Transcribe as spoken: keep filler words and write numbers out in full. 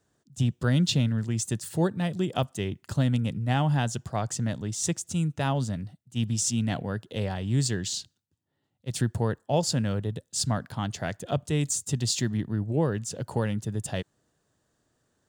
Deep Brain Chain released its fortnightly update, claiming it now has approximately sixteen thousand D B C Network A I users. Its report also noted smart contract updates to distribute rewards according to the type.